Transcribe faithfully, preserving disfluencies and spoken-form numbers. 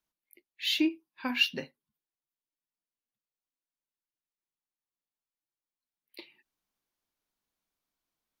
și H D.